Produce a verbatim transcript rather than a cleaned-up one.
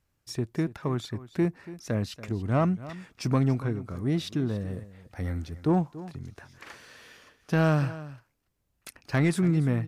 세트, 타월 세트, 쌀 십 킬로그램, 주방용 칼과 가위, 실내 방향제도 드립니다. 자, 장혜숙님의